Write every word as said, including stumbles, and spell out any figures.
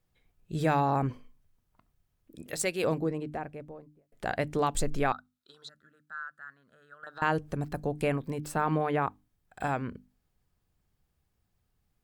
Ja sekin on kuitenkin tärkeä pointti, että, että lapset ja ihmiset ylipäätään niin ei ole välttämättä kokenut niitä samoja äm,